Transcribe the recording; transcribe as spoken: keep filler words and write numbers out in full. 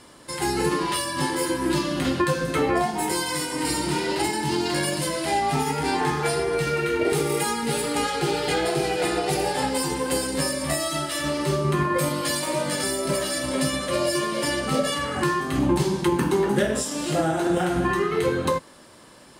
Let's fly.